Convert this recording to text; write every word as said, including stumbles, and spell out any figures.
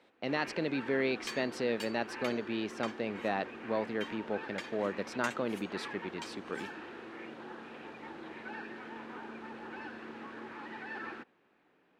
And that's going to be very expensive, and that's going to be something that wealthier people can afford. That's not going to be distributed super equally.